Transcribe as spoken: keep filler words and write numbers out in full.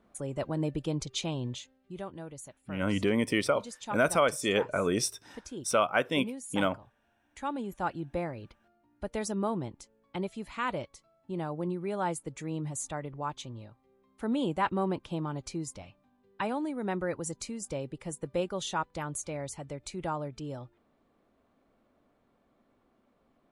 that when they begin to change, you don't notice at first. You know, you're doing it to yourself. You and that's how I see stress, it, at least. Fatigue, so I think, cycle, you know, trauma you thought you'd buried. But there's a moment, and if you've had it, you know, when you realize the dream has started watching you. For me, that moment came on a Tuesday. I only remember it was a Tuesday because the bagel shop downstairs had their two dollar deal.